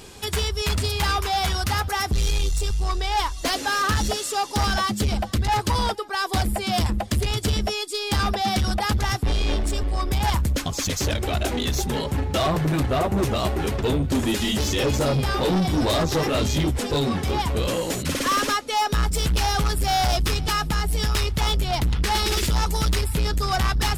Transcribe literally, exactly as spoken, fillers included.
Dividir ao meio, dá pra vinte comer dez barras de chocolate. Pergunto pra você, se dividir ao meio, dá pra vinte comer? Acesse agora mesmo w w w ponto d j cesar ponto asa brasil ponto com. A matemática eu usei, fica fácil entender. Tem um jogo de cintura, peça